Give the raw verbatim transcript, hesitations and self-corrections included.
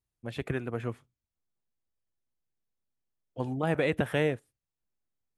المشاكل اللي بشوفها. والله بقيت اخاف.